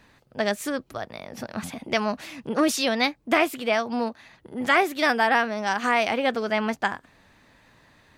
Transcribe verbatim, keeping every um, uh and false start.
だからスープはねすみません。でも美味しいよね。大好きだよ。もう大好きなんだラーメンが。はい、ありがとうございました。